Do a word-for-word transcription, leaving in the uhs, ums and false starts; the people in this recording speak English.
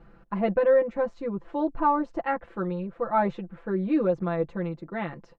I had better entrust you with full powers to act for me, for I should prefer you as my attorney to Grant."